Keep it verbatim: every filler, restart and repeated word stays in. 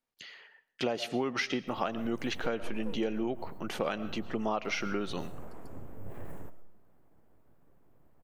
Gleichwohl besteht noch eine Möglichkeit für den Dialog und für eine diplomatische Lösung.